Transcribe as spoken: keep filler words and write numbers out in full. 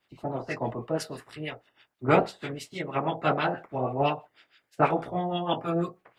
qui font noter qu'on ne peut pas s'offrir G O T. Celui-ci est vraiment pas mal pour avoir... Ça reprend un peu